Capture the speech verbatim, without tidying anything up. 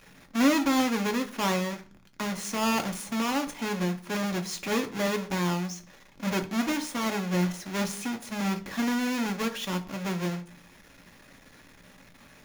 Nearby the little fire I saw a small table formed of straight-laid boughs, and at either side of this were seats made cunningly in the workshop of the wood.